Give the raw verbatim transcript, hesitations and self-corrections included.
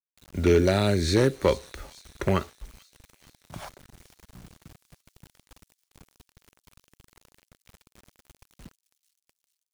De la J-pop. Point.